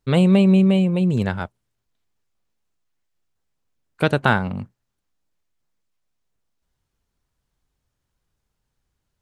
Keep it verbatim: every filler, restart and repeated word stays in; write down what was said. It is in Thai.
ไม่ไม่ไม่ไม่ไม่มีนะครับก็จะต่าง